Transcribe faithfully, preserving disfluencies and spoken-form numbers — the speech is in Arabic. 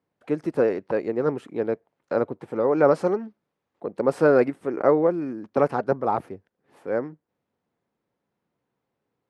مشكلتي ت... ت... يعني انا مش يعني انا كنت في العقله مثلا، كنت مثلا اجيب في الاول ثلاث عدات بالعافيه، فاهم؟